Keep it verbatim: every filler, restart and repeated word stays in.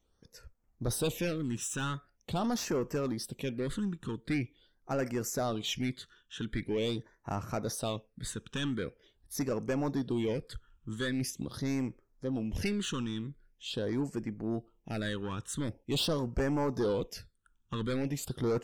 בספר ניסה כמה שיותר להסתכל באופן ביקורתי על הגרסה הרשמית של פיגועי ה-אחד עשר בספטמבר. הציג הרבה מאוד עדויות ומסמכים ומומחים שונים שהיו ודיברו על האירוע עצמו. יש הרבה מאוד דעות, הרבה מאוד הסתכלויות